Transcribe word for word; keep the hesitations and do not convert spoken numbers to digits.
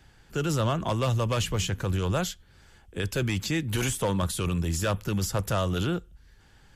zaman Allah'la baş başa kalıyorlar. E, tabii ki dürüst olmak zorundayız. Yaptığımız hataları